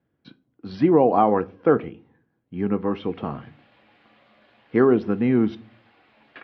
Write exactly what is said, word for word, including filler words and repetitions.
zero hour thirty Universal Time. Here is the news